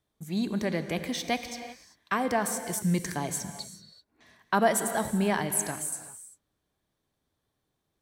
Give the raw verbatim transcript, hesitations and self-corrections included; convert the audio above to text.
wie unter der Decke steckt, all das ist mitreißend. Aber es ist auch mehr als das.